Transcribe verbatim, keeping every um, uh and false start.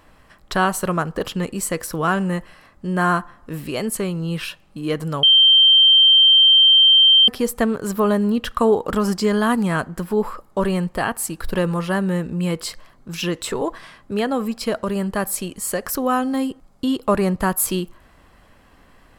Czas romantyczny i seksualny na więcej niż jedną. Jestem zwolenniczką rozdzielania dwóch orientacji, które możemy mieć w życiu, mianowicie orientacji seksualnej i orientacji